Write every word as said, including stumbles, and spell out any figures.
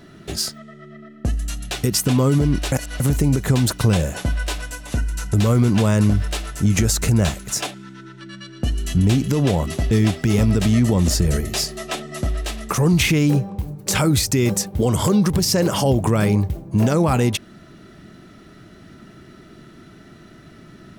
It's the moment everything becomes clear. The moment when you just connect. Meet the one, new B M W one Series. Crunchy, toasted, one hundred percent whole grain, no adage.